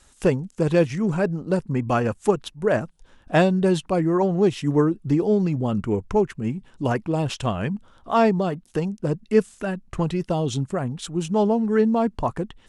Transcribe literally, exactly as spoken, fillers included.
think that as you hadn't left me by a foot's breadth, and as by your own wish you were the only one to approach me, like last time, I might think that if that twenty thousand francs was no longer in my pocket,